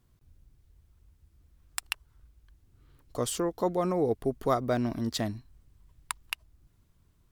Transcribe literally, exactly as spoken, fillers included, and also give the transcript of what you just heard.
Kɔ soro kɔbɔ no wɔ popo aba no nkyɛn.